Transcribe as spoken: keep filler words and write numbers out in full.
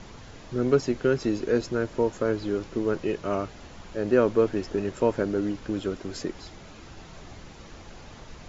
Number Sequence is S nine four five zero two one eight R and date of birth is twenty four February two zero two six.